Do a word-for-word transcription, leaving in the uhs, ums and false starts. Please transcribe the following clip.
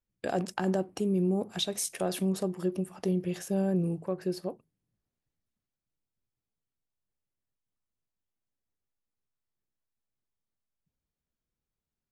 ad- adapter mes mots à chaque situation, soit pour réconforter une personne ou quoi que ce soit.